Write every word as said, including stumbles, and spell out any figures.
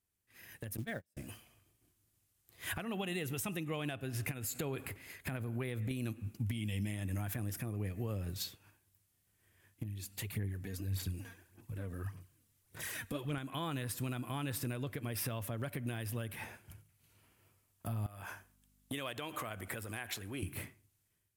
that's embarrassing. I don't know what it is, but something growing up is kind of stoic, kind of a way of being a, being a man in my family. It's kind of the way it was. You know, just take care of your business and whatever. But when I'm honest, when I'm honest and I look at myself, I recognize like, uh, you know, I don't cry because I'm actually weak.